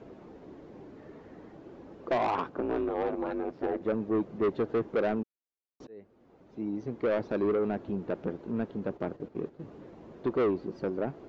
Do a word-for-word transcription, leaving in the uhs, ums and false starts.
Ah, cómo no, hermano. John Wick, de hecho estoy esperando. Si dicen que va a salir una quinta, una quinta parte, fíjate. ¿Tú qué dices? ¿Saldrá?